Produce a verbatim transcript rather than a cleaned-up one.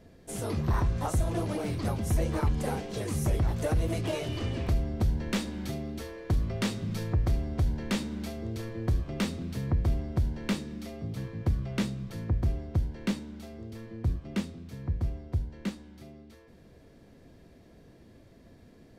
So I hustle away, don't say I'm done, just say I've done it again.